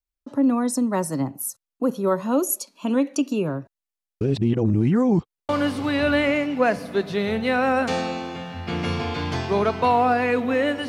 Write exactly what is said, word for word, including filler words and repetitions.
Entrepreneurs in Residence with your host, Henrik de Geer. Is Wheeling, West Virginia, wrote a boy with